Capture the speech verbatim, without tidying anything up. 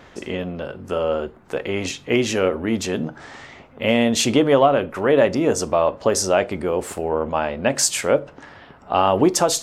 in the, the Asia region. And she gave me a lot of great ideas about places I could go for my next trip. Uh, we touched